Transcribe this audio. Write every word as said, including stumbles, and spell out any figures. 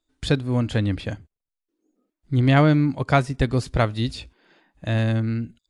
przed wyłączeniem się. Nie miałem okazji tego sprawdzić,